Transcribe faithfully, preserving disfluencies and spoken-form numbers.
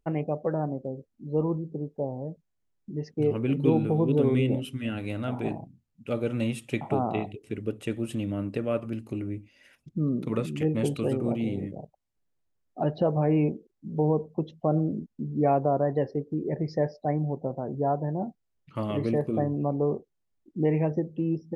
खाने का पढ़ाने का जरूरी तरीका है, जिसके हाँ बिल्कुल, जो बहुत वो तो जरूरी मेन है। उसमें आ गया ना बे। हाँ। तो अगर नहीं स्ट्रिक्ट होते हाँ। तो फिर बच्चे कुछ नहीं मानते बात बिल्कुल भी। थोड़ा हम्म, स्ट्रिक्टनेस बिल्कुल तो सही बात जरूरी है, है। बात। अच्छा भाई, बहुत कुछ फन याद आ रहा है, जैसे कि रिसेस टाइम होता था, याद है ना? हाँ रिसेस बिल्कुल। टाइम मतलब मेरे ख्याल से तीस